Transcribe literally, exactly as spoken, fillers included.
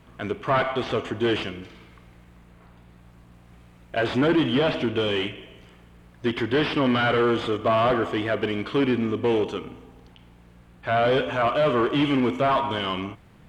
and the practice of tradition. As noted yesterday, the traditional matters of biography have been included in the bulletin. However, even without them,